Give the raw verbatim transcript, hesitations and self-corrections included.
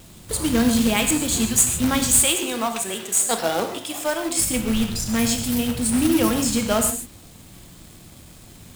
bilhões de reais investidos em mais de seis mil novos leitos uhum. e que foram distribuídos mais de quinhentos milhões de doses